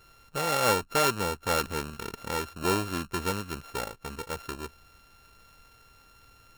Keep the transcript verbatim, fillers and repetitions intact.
Oh, Cardinal cried Henry, as Rosie presented himself in the usher